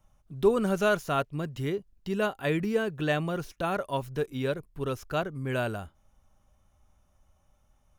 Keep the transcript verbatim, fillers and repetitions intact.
दोन हजार सात मध्ये तिला idea glamour star of the year पुरस्कार मिळाला.